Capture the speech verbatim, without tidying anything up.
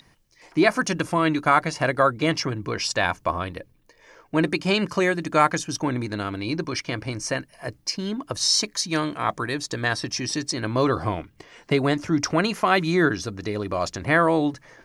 The effort to define Dukakis had a gargantuan Bush staff behind it. When it became clear that Dukakis was going to be the nominee, the Bush campaign sent a team of six young operatives to Massachusetts in a motorhome. They went through twenty-five years of the Daily Boston Herald,